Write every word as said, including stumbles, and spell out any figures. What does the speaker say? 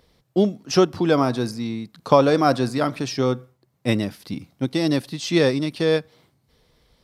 اون شد پول مجازی. کالای مجازی هم که شد ان اف تی. نکته ان اف تی چیه؟ اینه که